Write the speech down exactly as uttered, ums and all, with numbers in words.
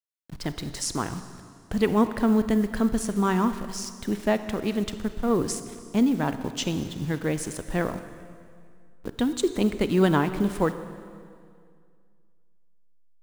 attempting to smile, but it won't come within the compass of my office to effect or even to propose any radical change in Her Grace's apparel. But don't you think that you and I can afford